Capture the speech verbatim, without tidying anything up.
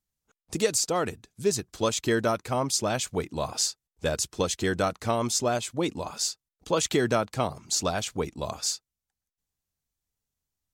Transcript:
To get started, visit plushcare.com slash weight loss. That's plushcare.com slash weight loss. plushcare.com slash weight loss.